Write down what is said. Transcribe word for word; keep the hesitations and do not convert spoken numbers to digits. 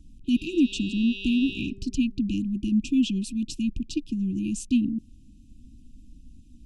Like other children, they were apt to take to bed with them treasures which they particularly esteemed.